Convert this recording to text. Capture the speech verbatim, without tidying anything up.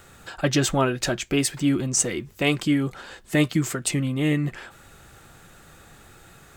I just wanted to touch base with you and say thank you. Thank you for tuning in.